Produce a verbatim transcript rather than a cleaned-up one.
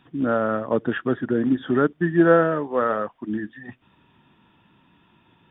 آتش‌بسی دائمی صورت بگیره و خونریزی